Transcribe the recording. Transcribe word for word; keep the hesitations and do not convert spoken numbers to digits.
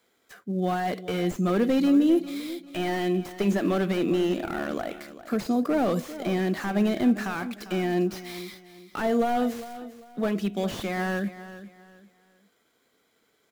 what is motivating me, and things that motivate me are like personal growth and having an impact. And I love when people share